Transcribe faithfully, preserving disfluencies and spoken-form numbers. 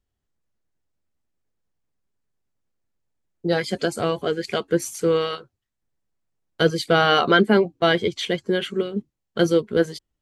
Ja, ich hatte das auch. Also ich glaube, bis zur, also ich war, am Anfang war ich echt schlecht in der Schule. Also, weiß ich,